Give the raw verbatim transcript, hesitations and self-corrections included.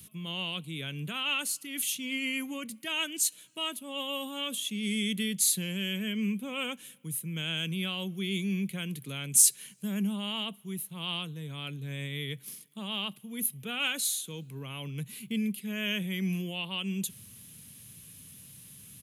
Margie and asked if she would dance, but oh, how she did semper, with many a wink and glance. Then up with alle, alle, up with Bess so brown, in came one